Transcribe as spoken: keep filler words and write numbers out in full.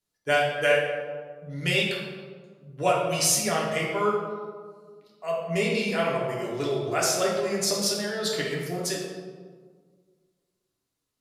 that, that make what we see on paper, uh, maybe, I don't know, maybe a little less likely in some scenarios, could influence it